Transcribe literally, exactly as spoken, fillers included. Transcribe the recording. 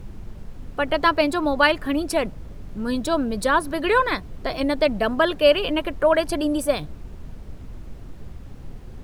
पट तां पंहिंजो मोबाइल खणी छॾ। मुंहिंजो मिजाज़ बिगड़ियो न त इन ते डंबल केरे इन खे टोड़े छॾींदीसैं।